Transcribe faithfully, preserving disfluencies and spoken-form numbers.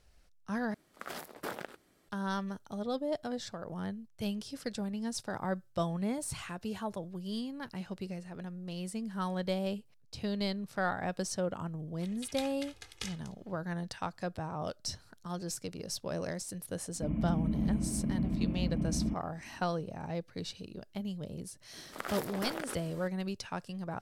All right. Um, a little bit of a short one. Thank you for joining us for our bonus. Happy Halloween. I hope you guys have an amazing holiday. Tune in for our episode on Wednesday. You know, we're going to talk about, I'll just give you a spoiler since this is a bonus. And if you made it this far, hell yeah, I appreciate you anyways. But Wednesday, we're going to be talking about